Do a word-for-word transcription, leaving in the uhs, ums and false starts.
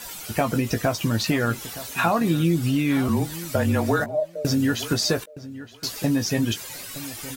the company to customers here. How do you view, uh, you know, where in your specific in this industry?